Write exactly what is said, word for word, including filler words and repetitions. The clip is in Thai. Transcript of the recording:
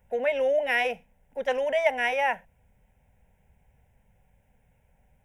กูไม่รู้ไงกูจะรู้ได้ยังไงอะ